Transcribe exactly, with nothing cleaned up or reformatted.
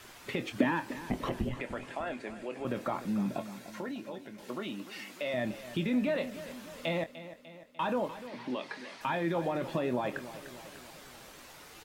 pitch back a couple of different times and Wood would have gotten a pretty open three, and he didn't get it. And, and, and I don't, look, I don't want to play like